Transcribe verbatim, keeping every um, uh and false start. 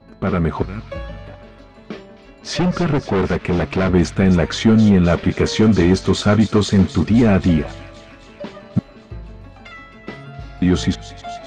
para mejorar. Siempre recuerda que la clave está en la acción y en la aplicación de estos hábitos en tu día a día. Dios y